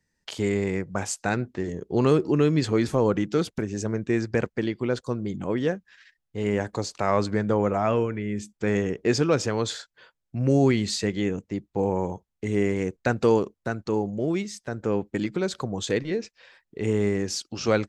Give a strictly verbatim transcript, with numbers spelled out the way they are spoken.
Que bastante. Uno, uno de mis hobbies favoritos precisamente es ver películas con mi novia, eh, acostados viendo brownies. Este, eso lo hacemos muy seguido, tipo, eh, tanto, tanto movies, tanto películas como series. Es usual